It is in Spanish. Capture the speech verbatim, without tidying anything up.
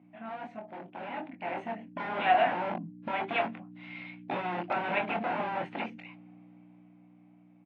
No das oportunidad porque a veces por un lado no, no hay tiempo. Y cuando no hay tiempo uno es triste.